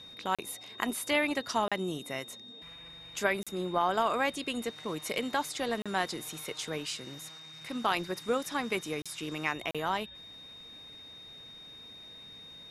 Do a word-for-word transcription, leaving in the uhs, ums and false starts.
lights and steering the car when needed. Drones, meanwhile, are already being deployed to industrial and emergency situations, combined with real-time video streaming and A I.